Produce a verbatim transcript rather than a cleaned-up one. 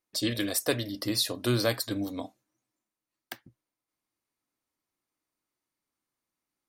de la stabilité sur deux axes de mouvement.